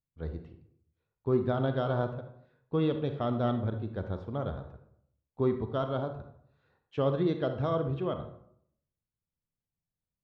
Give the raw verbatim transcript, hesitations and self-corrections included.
رہی تھی۔ کوئی گانا گا رہا تھا، کوئی اپنے خاندان بھر کی کتھا سنا رہا تھا، کوئی پکار رہا تھا، چودھری ایک ادھا اور بھجوانا۔